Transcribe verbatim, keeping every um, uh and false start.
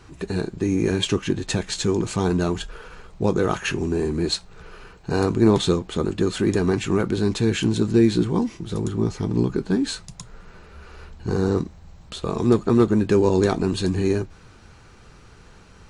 uh, the uh, structure of the text tool to find out what their actual name is. Uh, we can also sort of do three-dimensional representations of these as well. It's always worth having a look at these. Um, so I'm not I'm not going to do all the atoms in here.